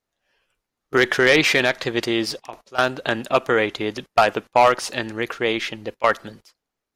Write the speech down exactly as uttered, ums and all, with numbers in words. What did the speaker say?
Recreation activities are planned and operated by the Parks and Recreation Department.